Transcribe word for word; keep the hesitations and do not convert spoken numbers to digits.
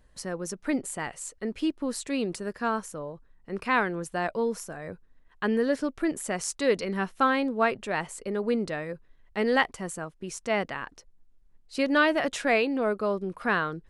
There was a princess, and people streamed to the castle, and Karen was there also, and the little princess stood in her fine white dress in a window, and let herself be stared at. She had neither a train nor a golden crown,